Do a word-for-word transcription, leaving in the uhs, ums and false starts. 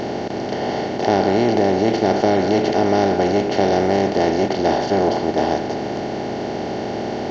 تغییر در یک نفر، یک عمل و یک کلمه در یک لحظه رخ می‌دهد.